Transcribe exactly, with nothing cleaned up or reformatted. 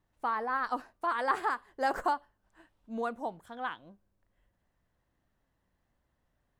ฟาล่าเออฟาล่าแล้วก็ม้วนผมข้างหลัง